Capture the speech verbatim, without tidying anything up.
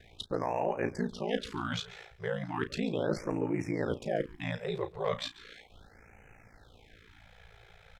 Spinall, and two transfers, Mary Martinez from Louisiana Tech and Ava Brooks